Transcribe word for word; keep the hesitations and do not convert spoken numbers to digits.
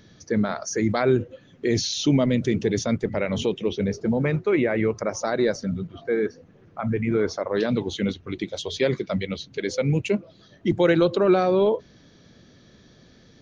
sistema Ceibal es sumamente interesante para nosotros en este momento y hay otras áreas en donde ustedes han venido desarrollando cuestiones de política social que también nos interesan mucho. Y por el otro lado,